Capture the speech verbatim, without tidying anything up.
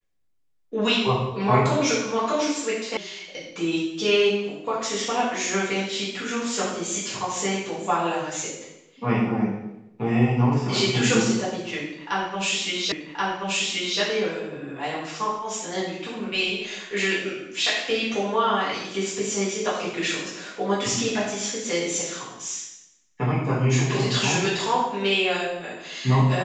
Oui, Ah, moi oui. quand je moi quand je souhaite faire des cakes ou quoi que ce soit, je vérifie toujours sur des sites français pour voir la recette. Oui, oui. Oui, non, c'est vrai J'ai que toujours c'est... cette habitude. Avant, je suis ja- avant, je suis jamais euh, allée en France, rien du tout, mais je, chaque pays pour moi, il est spécialisé dans quelque chose. Pour moi, tout ce qui est pâtisserie, c'est c'est France. C'est vrai que tu as Je- raison sur Peut-être je ça. me trompe, mais euh, Non.